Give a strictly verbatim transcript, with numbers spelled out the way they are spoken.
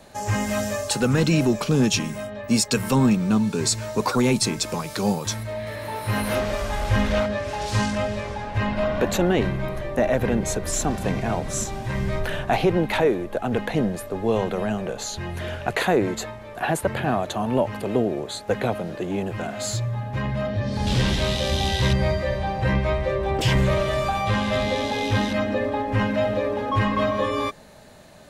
To the medieval clergy, these divine numbers were created by God. But to me, they're evidence of something else. A hidden code that underpins the world around us. A code that has the power to unlock the laws that govern the universe.